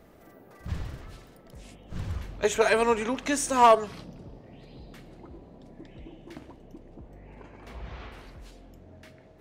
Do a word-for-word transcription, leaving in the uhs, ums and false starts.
Ich will einfach nur die Lootkiste haben.